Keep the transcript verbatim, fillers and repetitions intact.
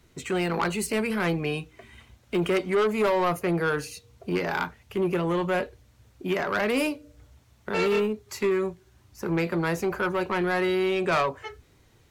Miss Juliana, why don't you stand behind me and get your viola fingers. Yeah. Can you get a little bit? Yeah. Ready? Ready? Two. So make them nice and curved like mine. Ready? Go.